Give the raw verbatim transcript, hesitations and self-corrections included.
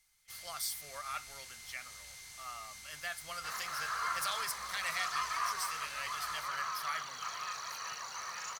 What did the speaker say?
plus for Oddworld in general. Um, and that's one of the things that has always kind of had me interested in it. I just never had tried one.